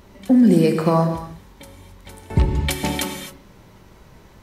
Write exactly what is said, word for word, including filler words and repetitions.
u mlijeko.